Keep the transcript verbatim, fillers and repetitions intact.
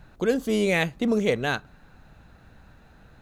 กูเล่นฟรีไงที่มึงเห็นน่ะ